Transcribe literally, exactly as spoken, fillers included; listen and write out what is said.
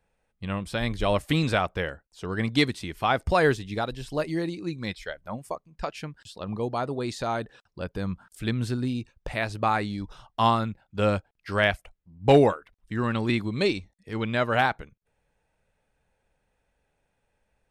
You know what I'm saying? Because y'all are fiends out there. So we're going to give it to you. Five players that you got to just let your Elite League mates draft. Don't fucking touch them. Just let them go by the wayside. Let them flimsily pass by you on the draft board. If you were in a league with me, it would never happen.